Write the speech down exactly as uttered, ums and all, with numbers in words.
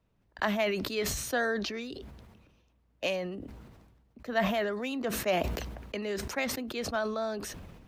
I had to get surgery, and because I had a ring defect, and it was pressing against my lungs